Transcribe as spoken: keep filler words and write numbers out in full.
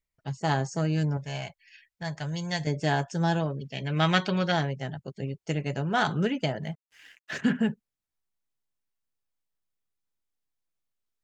かさ、そういうので、なんかみんなでじゃあ集まろうみたいな、ママ友だみたいなこと言ってるけど、まあ無理だよね。